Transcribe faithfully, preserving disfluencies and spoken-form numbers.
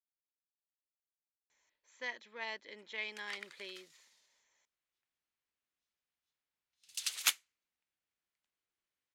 Set red in J nine, please.